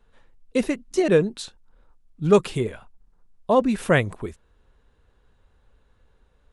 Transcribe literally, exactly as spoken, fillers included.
If it didn't, look here. I'll be frank with you.